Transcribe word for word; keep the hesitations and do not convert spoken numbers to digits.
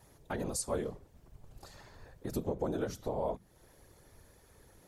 а не на свое. И тут мы поняли, что